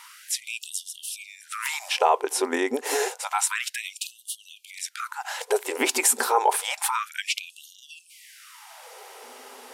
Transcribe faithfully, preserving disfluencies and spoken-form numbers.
zu legen, also so auf den Stapel zu legen, sodass, wenn ich dann im Gemüse packe, dass den wichtigsten Kram auf jeden Fall auf einen Stapel